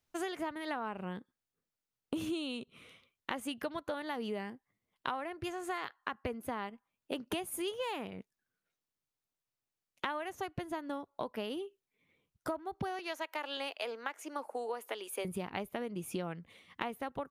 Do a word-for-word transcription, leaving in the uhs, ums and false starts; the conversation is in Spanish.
Es el examen de la barra. Y así como todo en la vida, ahora empiezas a, a pensar en qué sigue. Ahora estoy pensando, ok, ¿cómo puedo yo sacarle el máximo jugo a esta licencia, a esta bendición, a esta oportunidad?